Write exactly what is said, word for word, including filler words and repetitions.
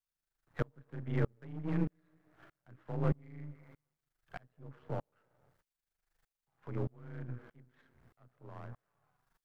Help us to be obedient and follow you as your flock. For your word gives us life.